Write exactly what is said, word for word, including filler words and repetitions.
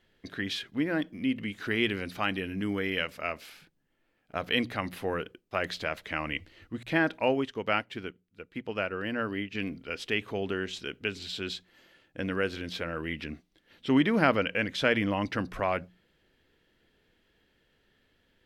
increase, we need to be creative in finding a new way of, of, of income for Flagstaff County. We can't always go back to the, the people that are in our region, the stakeholders, the businesses, and the residents in our region. So we do have an, an exciting long-term project